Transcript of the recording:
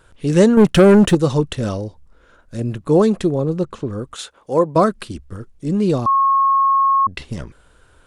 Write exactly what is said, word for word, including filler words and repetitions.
He then returned to the hotel, and going to one of the clerks or barkeeper in the office, him.